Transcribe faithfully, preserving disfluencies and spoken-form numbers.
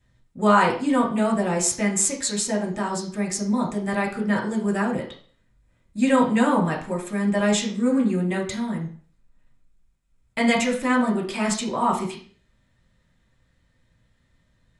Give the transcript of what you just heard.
Why, you don't know that I spend six or seven thousand francs a month and that I could not live without it. You don't know, my poor friend, that I should ruin you in no time, and that your family would cast you off if you...